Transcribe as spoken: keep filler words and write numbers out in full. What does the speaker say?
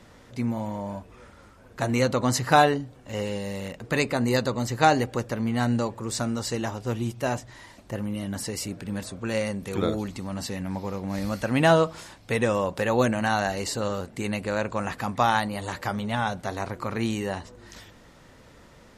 Último candidato a concejal, eh, precandidato a concejal, después terminando cruzándose las dos listas, terminé, no sé si primer suplente, claro. último, no sé, no me acuerdo cómo habíamos terminado, pero pero bueno, nada, eso tiene que ver con las campañas, las caminatas, las recorridas.